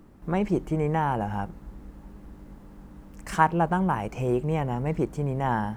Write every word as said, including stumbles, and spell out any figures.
ไม่ผิดที่นิน่าเหรอครับคัดเราตั้งหลายเทคเนี่ยนะไม่ผิดที่นิน่า